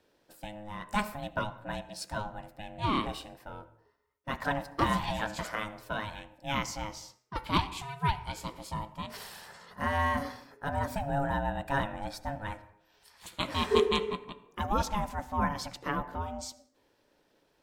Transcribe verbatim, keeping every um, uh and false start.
Thing that definitely bulk maybe Skull would have been yeah. pushing for. That kind of dirty hand-to-hand fighting. Yes, yes. Okay, shall we rate this episode then? Uh, I mean, I think we all know where we're going with this, don't we? I was going for a four out of six power coins,